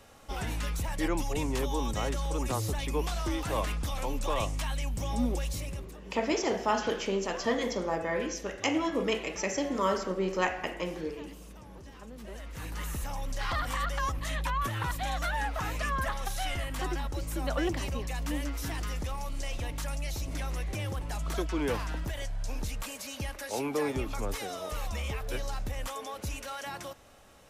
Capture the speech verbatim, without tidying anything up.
이름 봉예분, 나이 서른다섯, 직업 수의사, 정과. Cafes and fast food chains are turned into libraries where anyone who makes excessive noise will be glared at angrily. 그쪽분이요. 엉덩이 조심하세요. 네?